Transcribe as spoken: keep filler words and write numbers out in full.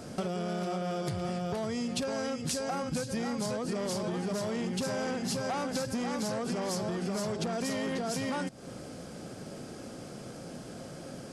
با این که عبدتیم آزادیم، با این که عبدتیم آزادیم، نوکری